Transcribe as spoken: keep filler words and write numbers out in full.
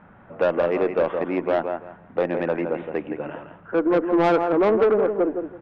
دلایل داخلی و بین‌المللی بستگی دارد. خدمت شما سلام دارم.